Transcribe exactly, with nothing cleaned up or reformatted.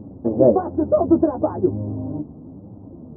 Faço todo o trabalho.